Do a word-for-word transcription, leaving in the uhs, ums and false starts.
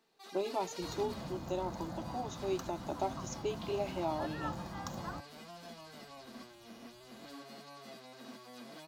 Rõivas ei suutnud erakonda koos hoida, ta tahtis kõigile hea olla.